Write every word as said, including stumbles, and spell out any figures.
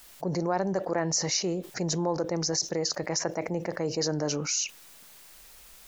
Continuaren decorant-se així fins molt de temps després que aquesta tècnica caigués en desús.